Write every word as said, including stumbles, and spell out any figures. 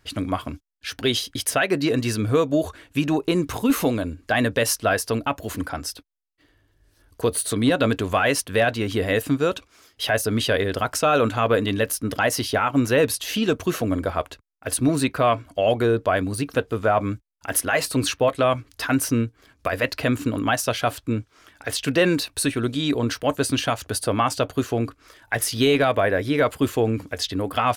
Rechnung machen. Sprich, ich zeige dir in diesem Hörbuch, wie du in Prüfungen deine Bestleistung abrufen kannst. Kurz zu mir, damit du weißt, wer dir hier helfen wird. Ich heiße Michael Draxal und habe in den letzten dreißig Jahren selbst viele Prüfungen gehabt. Als Musiker, Orgel bei Musikwettbewerben, als Leistungssportler, Tanzen, bei Wettkämpfen und Meisterschaften, als Student Psychologie und Sportwissenschaft bis zur Masterprüfung, als Jäger bei der Jägerprüfung, als Stenograf